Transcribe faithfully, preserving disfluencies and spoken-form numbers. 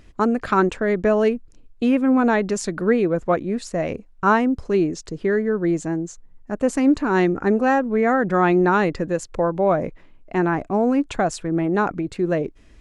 On the contrary, Billy, even when I disagree with what you say, I'm pleased to hear your reasons. At the same time, I'm glad we are drawing nigh to this poor boy, and I only trust we may not be too late.